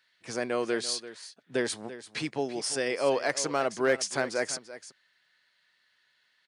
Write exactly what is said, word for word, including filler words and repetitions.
Because I know there's, I know there's, there's, there's people will say, oh, X amount of bricks times X.